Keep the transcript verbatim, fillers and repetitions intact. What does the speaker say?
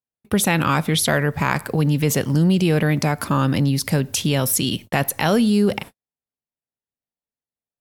percent off your starter pack when you visit lumi deodorant dot com and use code T L C. That's L U